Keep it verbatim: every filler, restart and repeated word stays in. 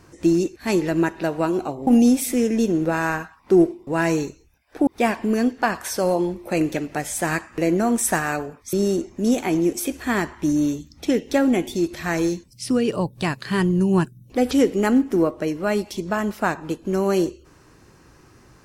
ติให้ระมัดระวังเอาผู้มีชื่อลิ่นว่าตูกไว้ผู้จากเมืองปากซองแขวงจำปาสักและน้องสาวนี่มีอายุสิบห้าปีถูกเจ้าหน้าที่ไทยช่วยออกจากห้านนวดและถูกนำตัวไปไว้ที่บ้านฝากเด็กน้อย